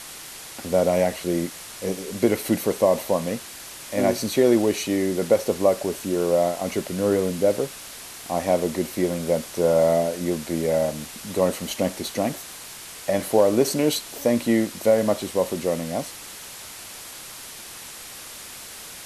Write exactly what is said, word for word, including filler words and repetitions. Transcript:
that I actually, a bit of food for thought for me. And mm. I sincerely wish you the best of luck with your uh, entrepreneurial endeavor. I have a good feeling that uh, you'll be um, going from strength to strength. And for our listeners, thank you very much as well for joining us.